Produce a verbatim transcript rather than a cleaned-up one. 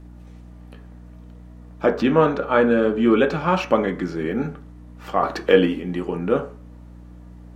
Hat jemand eine violette Haarspange gesehen?, fragt Elli in die Runde.